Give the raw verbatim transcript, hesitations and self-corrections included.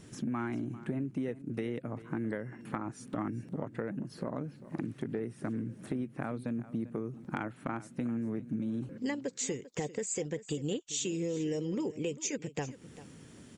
It's my twentieth day of hunger fast on water and salt, and today some three thousand people are fasting with me. Number two, tata sembati ni shiyulum lu lekchu patang.